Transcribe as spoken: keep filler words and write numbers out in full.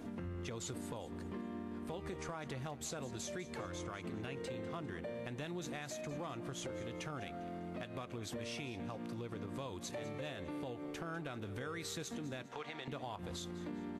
Joseph Folk. Folk had tried to help settle the streetcar strike in nineteen hundred and then was asked to run for circuit attorney. Ed Butler's machine helped deliver the votes, and then Folk turned on the very system that put him into office.